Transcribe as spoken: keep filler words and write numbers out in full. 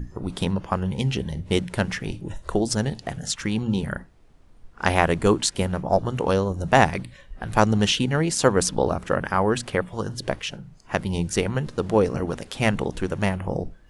where we came upon an engine in mid-country with coals in it and a stream near. I had a goat skin of almond oil in the bag, and found the machinery serviceable after an hour's careful inspection, having examined the boiler with a candle through the manhole,